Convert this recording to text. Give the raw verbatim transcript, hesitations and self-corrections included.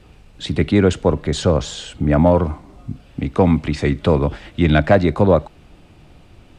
Si te quiero es porque sos mi amor, mi cómplice y todo, y en la calle codo a